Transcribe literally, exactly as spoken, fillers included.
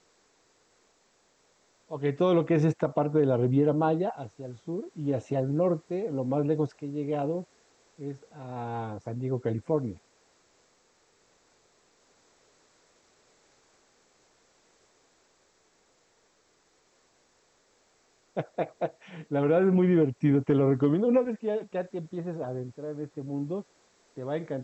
Ok, todo lo que es esta parte de la Riviera Maya hacia el sur y hacia el norte, lo más lejos que he llegado es a San Diego, California. La verdad es muy divertido, te lo recomiendo. Una vez que ya, ya te empieces a adentrar en este mundo, te va a encantar.